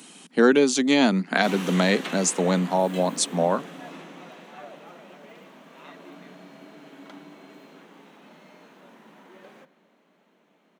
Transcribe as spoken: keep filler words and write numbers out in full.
"Here it is again," added the mate as the wind hauled once more.